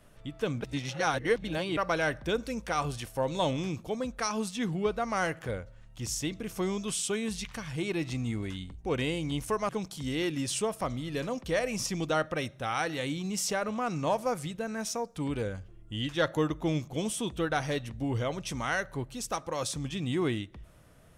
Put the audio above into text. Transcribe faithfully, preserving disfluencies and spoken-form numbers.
E também desejaria Birmingham trabalhar tanto em carros de Fórmula um como em carros de rua da marca, que sempre foi um dos sonhos de carreira de Newey. Porém, informaram que ele e sua família não querem se mudar para a Itália e iniciar uma nova vida nessa altura. E de acordo com um consultor da Red Bull, Helmut Marko, que está próximo de Newey,